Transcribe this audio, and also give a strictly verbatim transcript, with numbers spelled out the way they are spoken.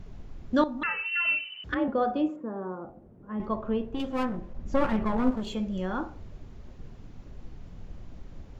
No, I got this, uh, I got creative one. So I got one question here.